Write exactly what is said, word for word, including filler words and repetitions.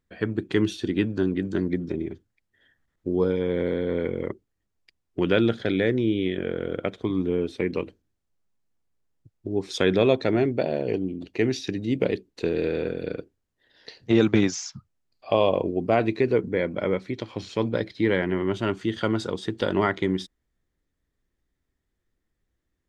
بحب الكيمستري جدا جدا جدا يعني. و... وده اللي خلاني آه، ادخل صيدلة. وفي صيدلة كمان بقى الكيمستري دي بقت اه هي البيز. آه، وبعد كده بقى, بقى بقى في تخصصات بقى كتيرة، يعني مثلا في خمس او ست انواع كيمستري.